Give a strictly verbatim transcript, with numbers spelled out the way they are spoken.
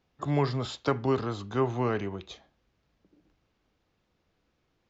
как можно с тобой разговаривать